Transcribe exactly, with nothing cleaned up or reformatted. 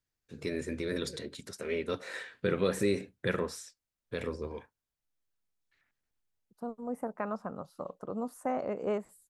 Tiene sentido de los chanchitos también y todo. Pero pues sí, perros, perros no. Son muy cercanos a nosotros. No sé, e- es